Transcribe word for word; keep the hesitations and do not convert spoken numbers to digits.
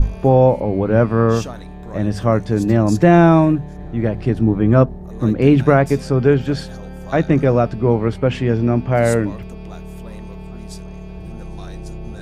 football or whatever, and it's hard to nail them down. You got kids moving up from age brackets, so there's just, I think, a lot to go over, especially as an umpire.